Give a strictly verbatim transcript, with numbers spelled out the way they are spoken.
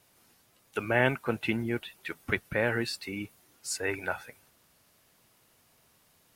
The man continued to prepare his tea, saying nothing.